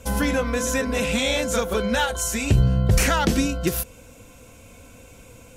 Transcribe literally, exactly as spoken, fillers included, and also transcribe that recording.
Freedom is in the hands of a Nazi. Copy your